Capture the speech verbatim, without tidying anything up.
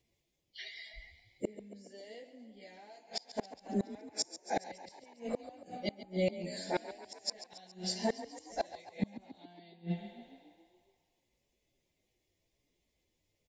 Im selben Jahr trat Max Eitingon in den Kreis der Anteilseigner ein.